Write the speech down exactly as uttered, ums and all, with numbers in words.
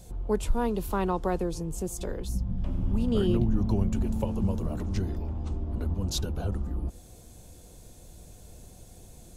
We're trying to find all brothers and sisters. We need... I know you're going to get Father Mother out of jail, and I'm one step ahead of you.